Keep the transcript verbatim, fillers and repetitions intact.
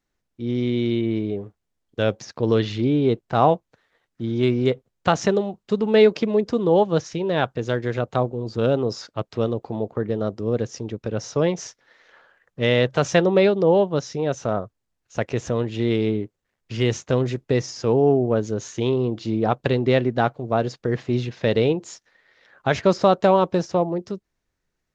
e da psicologia e tal. E tá sendo tudo meio que muito novo, assim, né? Apesar de eu já estar há alguns anos atuando como coordenador, assim, de operações, é, tá sendo meio novo, assim, essa, essa questão de gestão de pessoas, assim, de aprender a lidar com vários perfis diferentes. Acho que eu sou até uma pessoa muito